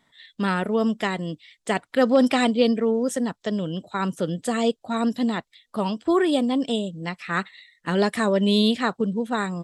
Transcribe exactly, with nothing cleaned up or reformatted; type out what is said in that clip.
มาร่วมกันจัดกระบวนการเรียนรู้สนับสนุนความสนใจความถนัดของผู้เรียนนั่นเองนะคะเอาละค่ะวันนี้ค่ะคุณผู้ฟัง